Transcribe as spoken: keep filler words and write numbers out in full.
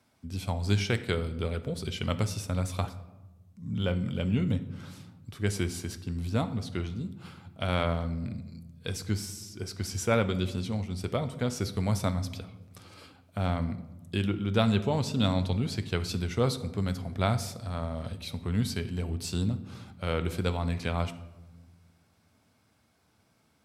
différents échecs de réponse, et je ne sais même pas si ça là sera la, la mieux, mais en tout cas, c'est, c'est ce qui me vient de ce que je dis. Euh, est-ce que, est-ce que c'est ça la bonne définition ? Je ne sais pas. En tout cas, c'est ce que moi, ça m'inspire. Euh, et le, le dernier point aussi, bien entendu, c'est qu'il y a aussi des choses qu'on peut mettre en place euh, et qui sont connues, c'est les routines, euh, le fait d'avoir un éclairage